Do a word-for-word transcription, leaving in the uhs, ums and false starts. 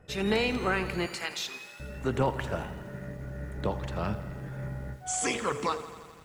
Your name, rank, and attention. The Doctor. Doctor? Secret but...